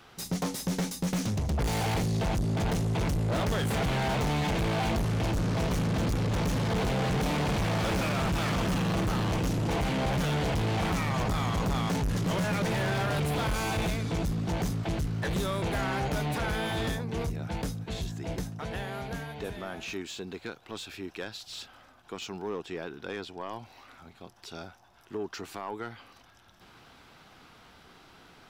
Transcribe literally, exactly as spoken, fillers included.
Shoe Syndicate plus a few guests. Got some royalty out today as well. I got uh, Lord Trafalgar.